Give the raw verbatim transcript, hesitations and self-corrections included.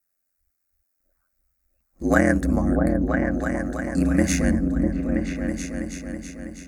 Landmark, land, land, land, land, emission, emission, emission, emission.